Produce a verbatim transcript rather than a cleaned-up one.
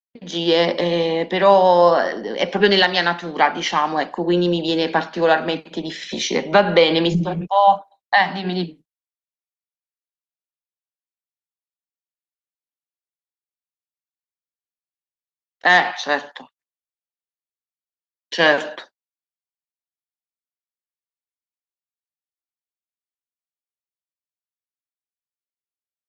Energie, eh, però eh, è proprio nella mia natura, diciamo, ecco, quindi mi viene particolarmente difficile. Va bene, mi sto un po'... Eh, dimmi, dimmi. Eh, certo, certo.